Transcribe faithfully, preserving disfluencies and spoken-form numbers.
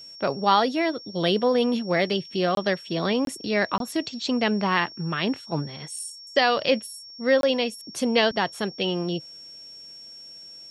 But while you're labeling where they feel their feelings, you're also teaching them that mindfulness. So it's really nice to know that's something you